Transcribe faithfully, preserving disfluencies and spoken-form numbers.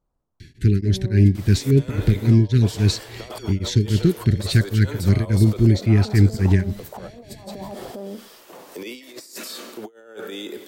de la nostra invitació per parlar amb nosaltres i, sobretot, per deixar clar que darrere d'un policia sempre hi ha.